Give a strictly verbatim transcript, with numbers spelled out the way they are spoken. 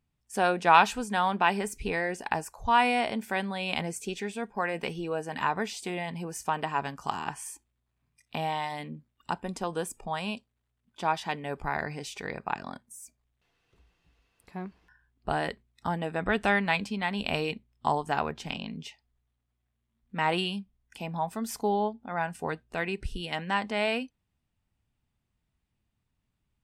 So Josh was known by his peers as quiet and friendly, and his teachers reported that he was an average student who was fun to have in class. And up until this point, Josh had no prior history of violence. Okay. But on November third, nineteen ninety-eight, all of that would change. Maddie came home from school around four thirty p.m. that day.